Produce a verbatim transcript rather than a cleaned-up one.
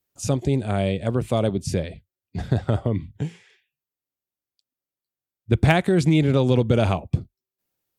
something I ever thought I would say. um, the Packers needed a little bit of help.